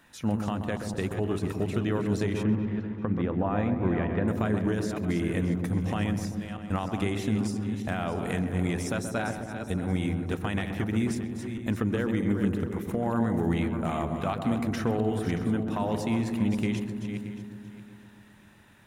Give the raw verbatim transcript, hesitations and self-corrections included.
External context, stakeholders, and culture of the organization, from the align, where we identify risk, we and compliance and obligations, uh, and, and we assess that, and we define activities, and from there we move into the perform, where we uh, document controls, we implement policies, communication.